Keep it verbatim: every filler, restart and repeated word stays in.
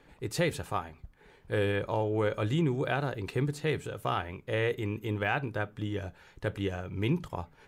et tabserfaring. Øh, og, og lige nu er der en kæmpe tabserfaring af en, en verden, der bliver, der bliver mindre,